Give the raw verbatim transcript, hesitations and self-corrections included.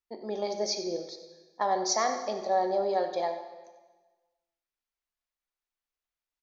milers de civils, avançant entre la neu i el gel.